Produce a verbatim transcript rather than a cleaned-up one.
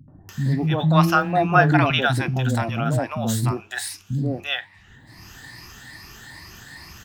僕はさんねんまえからフリーランスやってるさんじゅうななさいのおっさんです。で